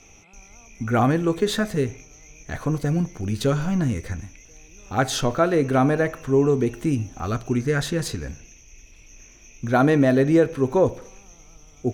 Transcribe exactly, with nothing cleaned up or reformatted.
গ্রামের লোকের সাথে এখনো তেমন পরিচয় হয় নাই এখানে। আজ সকালে গ্রামের এক প্রৌঢ় ব্যক্তি আলাপ করিতে আসিয়াছিলেন। গ্রামে ম্যালেরিয়ার প্রকোপ ও